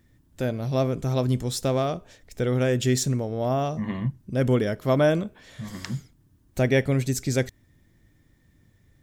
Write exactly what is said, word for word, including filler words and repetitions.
ten hlav, ta hlavní postava, kterou hraje Jason Momoa, mm-hmm. neboli Aquaman, mm-hmm. tak jak on vždycky zak...